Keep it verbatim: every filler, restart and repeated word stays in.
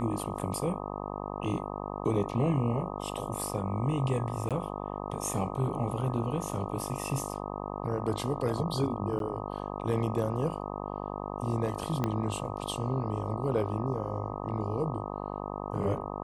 ou des trucs comme ça. Et honnêtement, moi, je trouve ça méga bizarre. C'est un peu, en vrai de vrai, c'est un peu sexiste. Ouais, bah tu vois, par exemple, Z, il y a- l'année dernière, il y a une actrice, mais je me souviens plus de son nom, mais en gros, elle avait mis un- une robe euh, Ouais.